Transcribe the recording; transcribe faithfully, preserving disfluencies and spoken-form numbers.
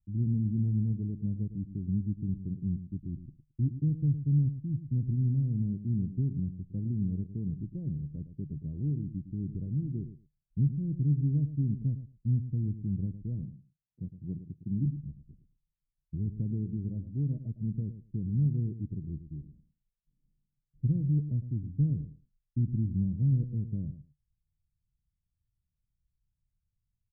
длинным ему много лет назад еще в медицинском институте. И эта фанатично принимаемая ими догма составления рациона питания, подсчета калорий, пищевой пирамиды, мешает развиваться им как настоящим врачам, как творческим личностям, заставляя без разбора отметать все новое и прогрессивное. Сразу осуждая и признавая это,